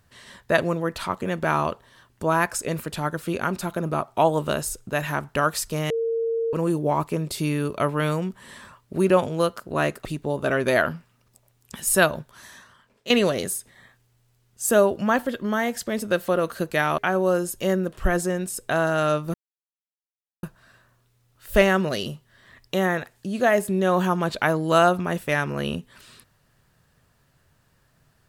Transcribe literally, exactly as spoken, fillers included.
that when we're talking about Blacks in photography, I'm talking about all of us that have dark skin. When we walk into a room, we don't look like people that are there. So anyways, so my my experience at the photo cookout, I was in the presence of family. And you guys know how much I love my family.